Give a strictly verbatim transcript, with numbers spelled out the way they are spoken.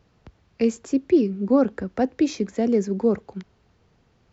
scp горка подписчик залез в горку